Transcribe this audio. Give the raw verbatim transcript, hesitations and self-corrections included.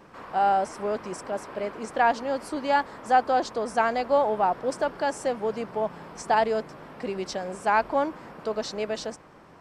својот исказ пред истражниот судија, затоа што за него оваа постапка се води по стариот кривичен закон, тогаш не беше